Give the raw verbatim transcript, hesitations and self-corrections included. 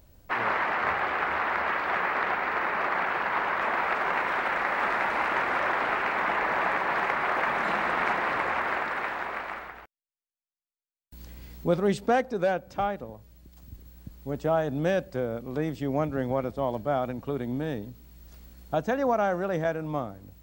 With respect to that title, which I admit uh, leaves you wondering what it's all about, including me, I'll tell you what I really had in mind.